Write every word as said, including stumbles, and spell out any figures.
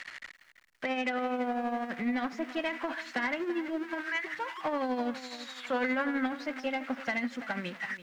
pero no se quiere acostar en ningún momento o solo no se quiere acostar en su camita.